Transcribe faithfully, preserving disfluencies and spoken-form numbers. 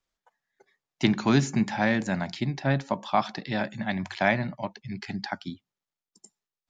Den größten Teil seiner Kindheit verbrachte er in einem kleinen Ort in Kentucky.